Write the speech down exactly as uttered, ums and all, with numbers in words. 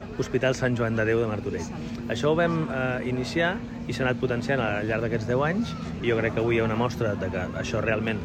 Hospital Sant Joan de Déu de Martorell. Això ho vam eh, iniciar i s'ha anat potenciant al llarg d'aquests deu anys i jo crec que avui hi ha una mostra de que això realment